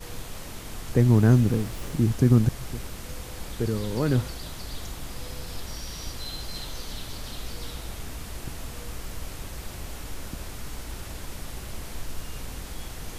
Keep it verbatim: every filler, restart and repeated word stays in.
Tengo un Android y estoy contento. Pero bueno.